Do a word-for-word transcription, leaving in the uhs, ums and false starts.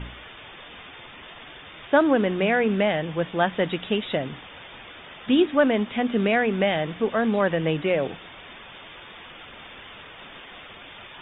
Some women marry men with less education. These women tend to marry men who earn more than they do.